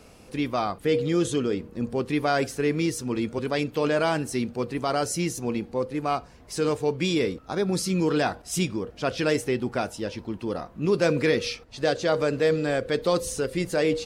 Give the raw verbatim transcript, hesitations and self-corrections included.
împotriva fake news-ului, împotriva extremismului, împotriva intoleranței, împotriva rasismului, împotriva xenofobiei. Avem un singur leac, sigur, și acela este educația și cultura. Nu dăm greș și de aceea vă îndemn pe toți să fiți aici